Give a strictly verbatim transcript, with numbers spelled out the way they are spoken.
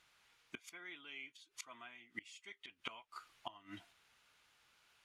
The ferry leaves from a restricted dock on